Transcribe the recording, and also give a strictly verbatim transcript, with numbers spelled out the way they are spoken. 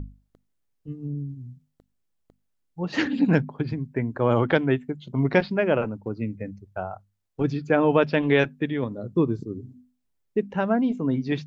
うん。おしゃれな個人店かはわかんないですけど、ちょっと昔ながらの個人店とか、おじちゃんおばちゃんがやってるような、そうです、そうです。で、たまにその移住し